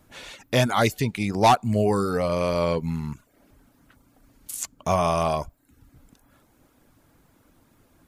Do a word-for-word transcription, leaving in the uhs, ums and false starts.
And I think a lot more um, uh,